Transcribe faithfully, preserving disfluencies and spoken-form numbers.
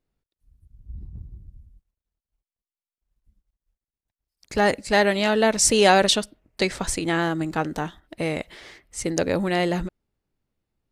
Cla- claro, ni hablar. Sí, a ver, yo estoy fascinada, me encanta. Eh, siento que es una de las